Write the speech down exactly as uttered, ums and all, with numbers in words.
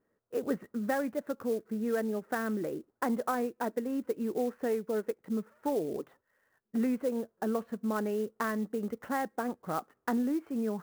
it was very difficult for you and your family. And I, I believe that you also were a victim of fraud, losing a lot of money and being declared bankrupt and losing your